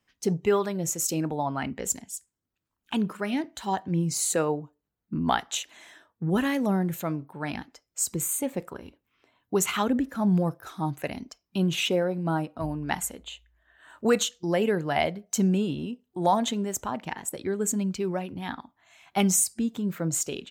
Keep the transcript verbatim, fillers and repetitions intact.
to building a sustainable online business. And Grant taught me so much. What I learned from Grant specifically was how to become more confident in sharing my own message, which later led to me launching this podcast that you're listening to right now and speaking from stage.